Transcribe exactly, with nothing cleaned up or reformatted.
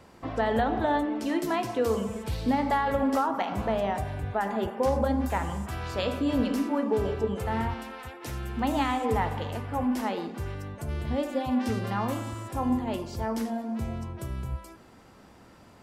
Và lớn lên dưới mái trường, nơi ta luôn có bạn bè và thầy cô bên cạnh sẽ chia những vui buồn cùng ta. Mấy ai là kẻ không thầy? Thế gian thường nói không thầy sao nên.